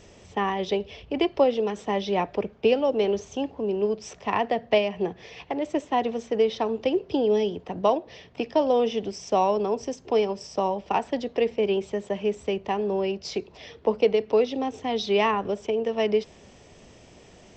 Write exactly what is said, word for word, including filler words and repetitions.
massagem e depois de massagear por pelo menos cinco minutos cada perna, é necessário você deixar um tempinho aí, tá bom? Fica longe do sol, não se exponha ao sol, faça de preferência essa receita à noite, porque depois de massagear, você ainda vai deixar